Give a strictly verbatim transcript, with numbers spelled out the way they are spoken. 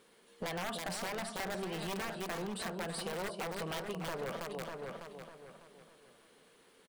La nau espacial estava dirigida per un seqüenciador automàtic de bord.